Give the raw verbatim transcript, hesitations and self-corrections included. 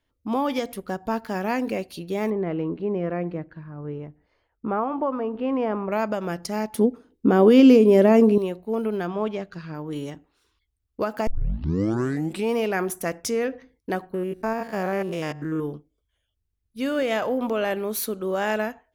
moja tukapaka rangi ya kijani na lingine rangi ya kahawia. Maumbo mengine ya mraba matatu, mawili yenye rangi nyekundu na moja kahawia. Wakati mwingine la mstatili na kuipaka rangi ya bluu. Juu ya umbo la nusu duara